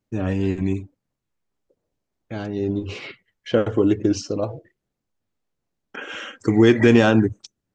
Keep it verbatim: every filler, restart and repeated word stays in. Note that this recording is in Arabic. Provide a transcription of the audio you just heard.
يا عيني، يا عيني. مش عارف اقول لك ايه الصراحه. طب وايه الدنيا عندك؟